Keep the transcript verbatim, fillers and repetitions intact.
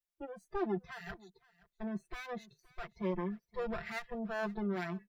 He was still detached, an astonished spectator, still but half involved in life,